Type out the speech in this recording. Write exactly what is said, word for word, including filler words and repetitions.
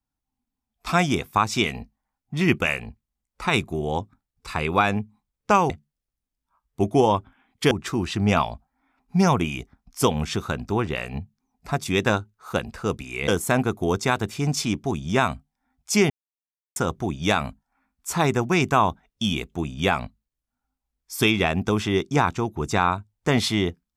他也发现日本、泰国、台湾到，不过这处是庙，庙里总是很多人，他觉得很特别。这三个国家的天气不一样，建色不一样，菜的味道也不一样。虽然都是亚洲国家，但是